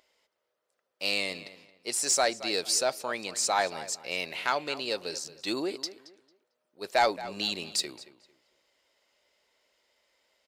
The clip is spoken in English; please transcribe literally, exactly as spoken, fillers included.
And it's this idea of suffering in silence, and how many of us do it without needing to.